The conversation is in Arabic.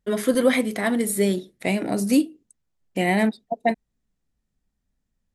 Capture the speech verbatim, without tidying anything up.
المفروض الواحد يتعامل ازاي؟ فاهم قصدي؟ يعني انا مش عارفه.